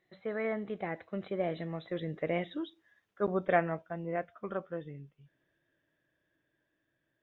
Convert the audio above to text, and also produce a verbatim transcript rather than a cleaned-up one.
La seva identitat coincideix amb els seus interessos, que votaran el candidat que els representi.